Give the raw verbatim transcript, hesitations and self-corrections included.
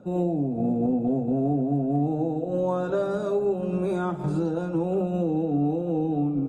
ولا هم يحزنون